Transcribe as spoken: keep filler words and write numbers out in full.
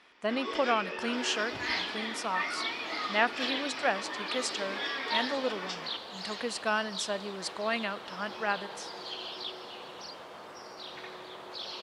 Then he put on a clean shirt and clean socks, and after he was dressed, he kissed her and the little one, and took his gun and said he was going out to hunt rabbits.